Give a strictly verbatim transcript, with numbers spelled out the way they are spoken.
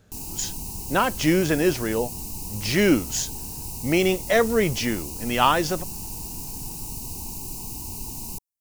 Not Jews in Israel, Jews, meaning every Jew in the eyes of